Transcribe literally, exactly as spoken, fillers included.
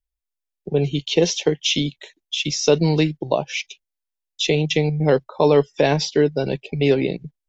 When he kissed her cheek, she suddenly blushed, changing her colour faster than a chameleon.